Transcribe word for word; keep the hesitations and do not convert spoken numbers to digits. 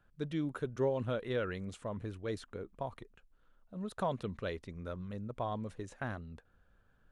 The Duke had drawn her earrings from his waistcoat pocket, and was contemplating them in the palm of his hand.